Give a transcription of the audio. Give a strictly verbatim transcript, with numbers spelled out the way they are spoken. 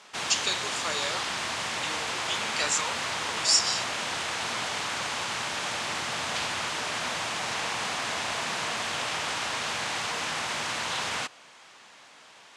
Chicago Fire et au Rubin Kazan en Russie.